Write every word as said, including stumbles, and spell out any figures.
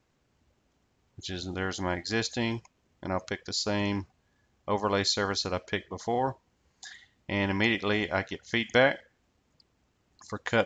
which is, there's my existing, and I'll pick the same overlay surface that I picked before, and immediately I get feedback for cut